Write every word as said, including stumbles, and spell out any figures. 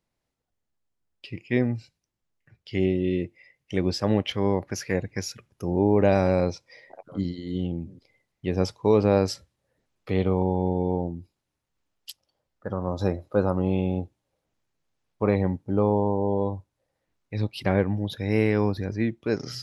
Que, que, que le gusta mucho pues crear que estructuras y, y esas cosas, pero, pero no sé, pues a mí, por ejemplo, eso quiere ver museos y así, pues